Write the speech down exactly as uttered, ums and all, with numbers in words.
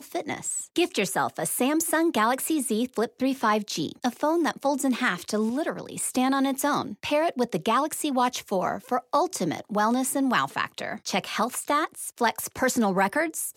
fitness. Gift yourself a Samsung Galaxy Z Flip three five G, a phone that folds in half to literally stand on its own. Pair it with the Galaxy Watch four for ultimate wellness and wow factor. Check health stats, flex personal records,